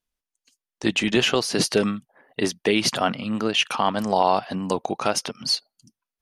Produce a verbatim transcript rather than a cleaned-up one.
The judicial system is based on English common law and local customs.